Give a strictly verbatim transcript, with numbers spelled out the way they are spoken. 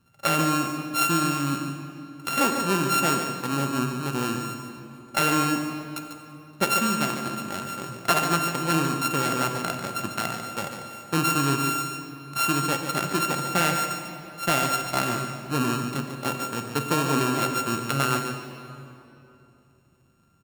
Um, he can't really say it's a living, living, um, but he's very controversial. I don't have to really do a lot about it himself, but when she was, she was at, she was the first, first um, woman of Oxford, before women went to